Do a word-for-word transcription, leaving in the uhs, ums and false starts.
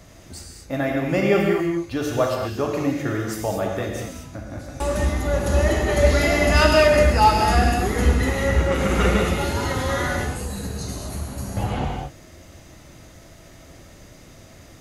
And I know many of you just watched the documentaries for my dancing.